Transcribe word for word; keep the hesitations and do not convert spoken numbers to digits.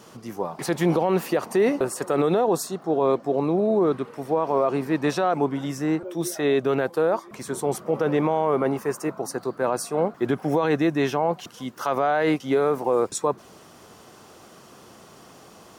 d'Ivoire. C'est une grande fierté, c'est un honneur aussi pour, pour nous de pouvoir arriver déjà à mobiliser tous ces donateurs qui se sont spontanément manifestés pour cette opération et de pouvoir aider des gens qui, qui travaillent, qui œuvrent soit